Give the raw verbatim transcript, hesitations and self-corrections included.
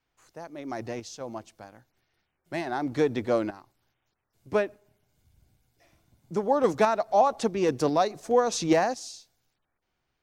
That made my day so much better. Man, I'm good to go now. But the Word of God ought to be a delight for us, yes.